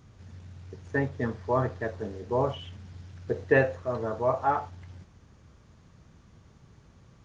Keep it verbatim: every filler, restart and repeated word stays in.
Cinquième fois, quatrième ébauche. Peut-être on va voir. Ah!